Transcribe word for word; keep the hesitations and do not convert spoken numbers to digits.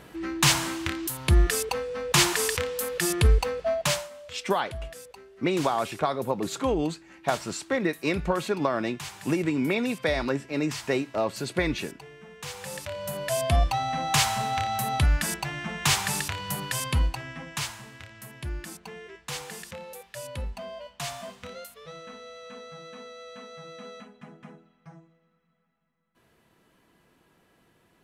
Strike. Meanwhile, Chicago Public Schools have suspended in-person learning, leaving many families in a state of suspension.